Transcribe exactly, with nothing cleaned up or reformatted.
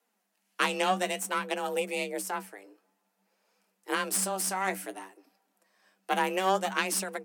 I know that it's not going to alleviate your suffering. And I'm so sorry for that. But I know that I serve a